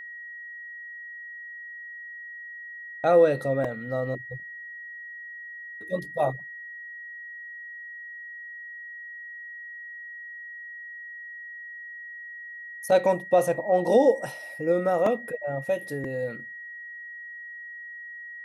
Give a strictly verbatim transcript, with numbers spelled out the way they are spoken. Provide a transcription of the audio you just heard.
Ah ouais, quand même. Non, non, non. Ça compte pas. Ça compte pas. Ça compte- En gros, le Maroc, en fait, euh,